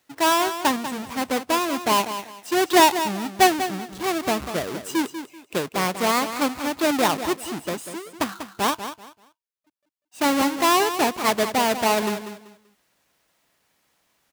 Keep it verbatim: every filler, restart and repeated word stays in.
刚放进他的袋袋，接着一蹦一跳的回去，给大家看他这了不起的新宝宝。小羊羔在他的袋袋里